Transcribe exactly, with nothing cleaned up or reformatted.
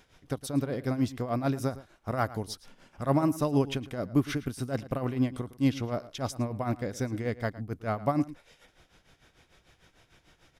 Центра экономического анализа «Ракурс». Роман Солодченко, бывший председатель правления крупнейшего частного банка СНГ, как БТА-банк,